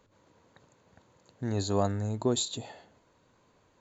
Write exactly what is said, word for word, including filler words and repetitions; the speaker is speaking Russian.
незваные гости